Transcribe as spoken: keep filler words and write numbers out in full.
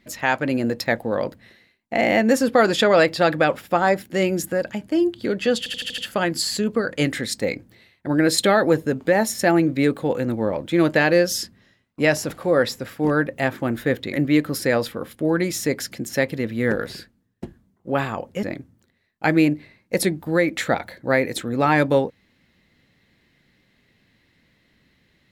It's happening in the tech world. And this is part of the show where I like to talk about five things that I think you'll just find super interesting. And we're going to start with the best-selling vehicle in the world. Do you know what that is? Yes, of course, the Ford F one fifty in vehicle sales for forty-six consecutive years. Wow. I mean, it's a great truck, right? It's reliable.